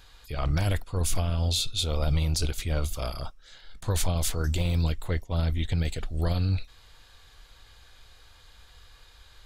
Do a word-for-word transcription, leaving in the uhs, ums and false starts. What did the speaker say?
the automatic profiles. So that means that if you have a profile for a game like Quake Live, you can make it run